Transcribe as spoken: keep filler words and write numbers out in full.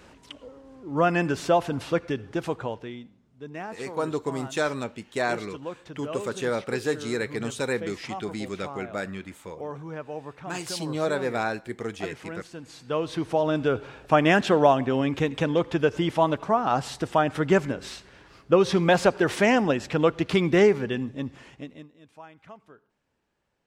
run into self-inflicted difficulty, e quando cominciarono a picchiarlo, tutto faceva presagire che non sarebbe uscito vivo da quel bagno di folla. Ma il Signore aveva altri progetti. Per those who fall into financial wrongdoing can, can look to the thief on the cross to find forgiveness. Those who mess up their families can look to King David and, and, and, and find comfort.